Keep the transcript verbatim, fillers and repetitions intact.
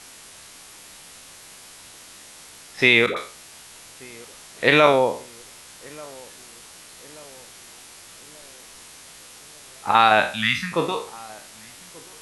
Sì, e lavo... Ah, le dicen cotuto.